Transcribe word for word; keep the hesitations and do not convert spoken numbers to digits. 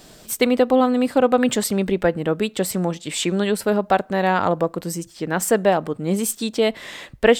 S týmito pohlavnými chorobami, čo si mi prípadne robiť, čo si môžete všimnúť u svojho partnera, alebo ako to zistíte na sebe, alebo nezistíte, prečo